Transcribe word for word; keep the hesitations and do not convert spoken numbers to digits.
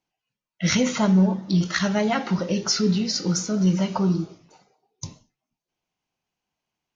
Récemment, il travailla pour Exodus au sein des Acolytes.